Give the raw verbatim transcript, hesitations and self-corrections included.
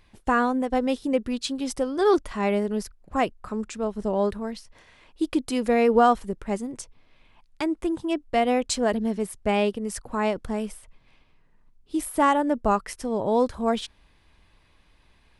found that by making the breeching just a little tighter than was quite comfortable for the old horse, he could do very well for the present, and thinking it better to let him have his bag in his quiet place, he sat on the box till the old horse